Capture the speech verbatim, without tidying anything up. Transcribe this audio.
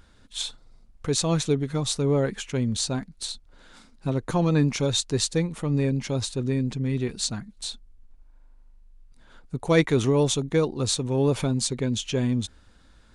precisely because they were extreme sects, had a common interest distinct from the interest of the intermediate sects. The Quakers were also guiltless of all offence against James.